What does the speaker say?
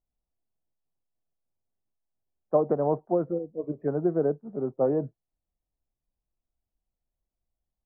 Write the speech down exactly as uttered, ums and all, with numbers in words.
Todos tenemos pues, eh, posiciones diferentes, pero está bien.